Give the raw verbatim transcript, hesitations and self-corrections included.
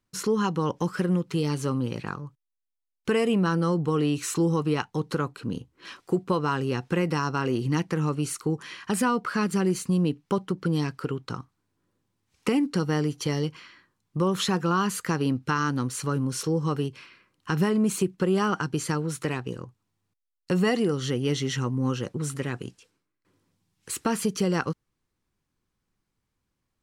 sluha bol ochrnutý a zomieral. Pre Rimanov boli ich sluhovia otrokmi. Kupovali a predávali ich na trhovisku a zaobchádzali s nimi potupne a kruto. Tento veliteľ bol však láskavým pánom svojmu sluhovi a veľmi si prial, aby sa uzdravil. Veril, že Ježiš ho môže uzdraviť. Spasiteľa